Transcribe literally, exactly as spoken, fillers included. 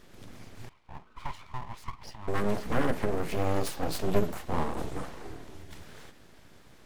Among American reviews was lukewarm.